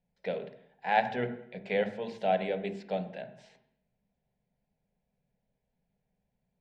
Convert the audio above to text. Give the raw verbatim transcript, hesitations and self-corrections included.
Code after a careful study of its contents.